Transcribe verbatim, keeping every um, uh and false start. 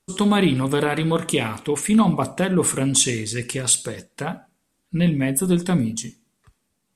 Il sottomarino verrà rimorchiato fino a un battello francese che aspetta nel mezzo del Tamigi.